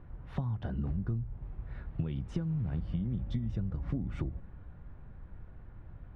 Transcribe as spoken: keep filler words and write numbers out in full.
发展农耕，为江南鱼米之乡的富庶